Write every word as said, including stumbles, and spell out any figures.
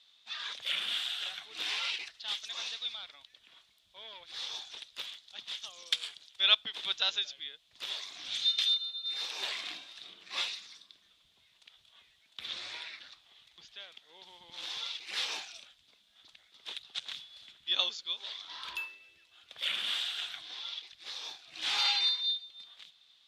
अच्छा अपने बंदे को ही मार रहा हूँ। ओ अच्छा ओ मेरा पचास एचपी है। बूस्टर ओह दिया उसको।